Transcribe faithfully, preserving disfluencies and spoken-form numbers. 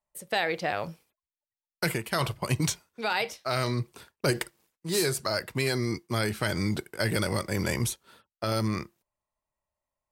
It's a fairy tale. Okay, counterpoint. Right. Um, like, years back, me and my friend, again, I won't name names, um,